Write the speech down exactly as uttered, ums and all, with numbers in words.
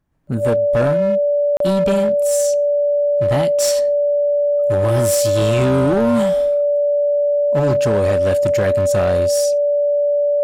The Bern E-Dance? That was you? All joy had left the dragon's eyes.